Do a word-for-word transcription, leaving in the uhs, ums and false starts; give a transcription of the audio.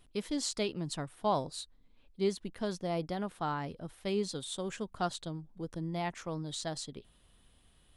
If his statements are false, it is because they identify a phase of social custom with a natural necessity.